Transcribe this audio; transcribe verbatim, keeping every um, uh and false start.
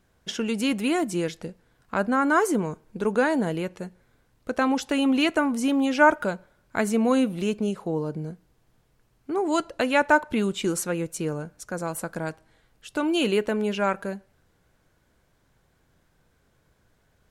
У людей две одежды. Одна на зиму, другая на лето. Потому что им летом в зимний жарко, а зимой в летний холодно. «Ну вот, а я так приучил свое тело», — сказал Сократ, — «что мне летом не жарко,